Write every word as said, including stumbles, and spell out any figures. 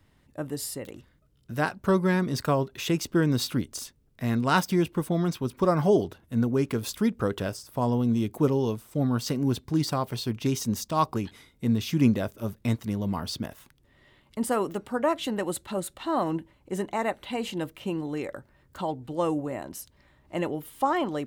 of the city. That program is called Shakespeare in the Streets, and last year's performance was put on hold in the wake of street protests following the acquittal of former Saint Louis police officer Jason Stockley in the shooting death of Anthony Lamar Smith. And so the production that was postponed is an adaptation of King Lear called Blow Winds, and it will finally